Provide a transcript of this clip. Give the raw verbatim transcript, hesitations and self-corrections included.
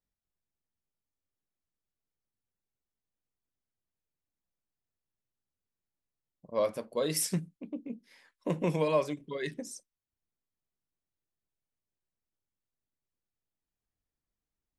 اه طب كويس. والله العظيم كويس.